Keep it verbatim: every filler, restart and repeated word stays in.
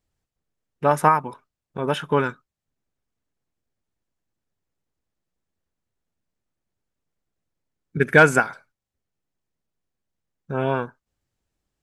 لا صعبة، ما اقدرش اكلها. بتجزع. اه.